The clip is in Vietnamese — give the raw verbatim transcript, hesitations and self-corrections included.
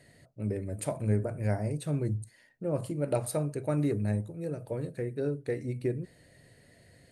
để mà chọn người bạn gái cho mình. Nhưng mà khi mà đọc xong cái quan điểm này cũng như là có những cái cái, cái ý kiến